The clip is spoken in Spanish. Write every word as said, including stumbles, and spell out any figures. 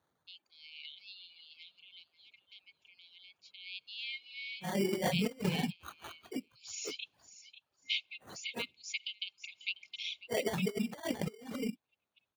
Ay, la lluvia. Sí, sí, me puse, me puse catastrófica. La, la ventanas, sí.